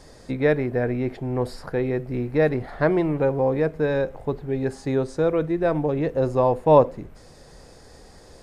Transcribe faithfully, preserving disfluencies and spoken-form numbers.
دیگری در یک نسخه دیگری همین روایت خطبه سی و سه رو دیدم با یه اضافاتی.